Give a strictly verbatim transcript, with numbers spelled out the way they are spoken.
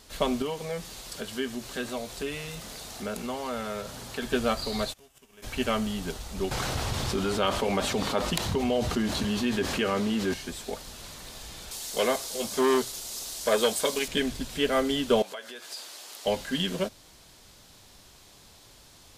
Van Doorne, je vais vous présenter maintenant euh, quelques informations sur les pyramides. Donc, c'est des informations pratiques, comment on peut utiliser des pyramides chez soi. Voilà, on peut par exemple fabriquer une petite pyramide en baguette en cuivre.